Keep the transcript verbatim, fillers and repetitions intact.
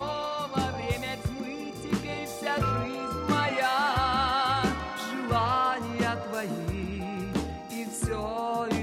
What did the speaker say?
Во время тьмы теперь вся жизнь моя, желания твои и все.